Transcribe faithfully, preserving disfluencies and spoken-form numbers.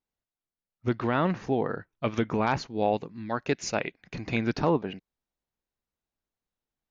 The ground floor of the glass-walled market site contains a television.